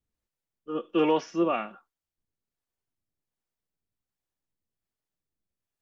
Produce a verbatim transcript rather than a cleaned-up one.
俄俄罗斯吧？